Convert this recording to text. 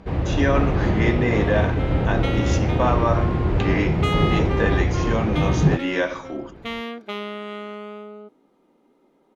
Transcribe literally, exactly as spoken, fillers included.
La elección genera anticipaba que esta elección no sería justa.